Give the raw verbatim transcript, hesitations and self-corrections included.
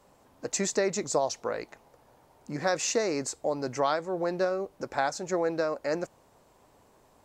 a two-stage exhaust brake. You have shades on the driver window, the passenger window, and the